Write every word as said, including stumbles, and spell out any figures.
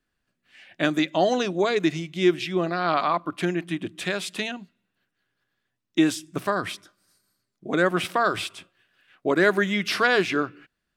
And the only way that he gives you and I an opportunity to test him is the first. Whatever's first. Whatever you treasure,